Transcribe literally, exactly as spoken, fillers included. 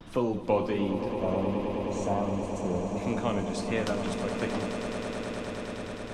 full body um, sound to it. You can kind of just hear that just by clicking.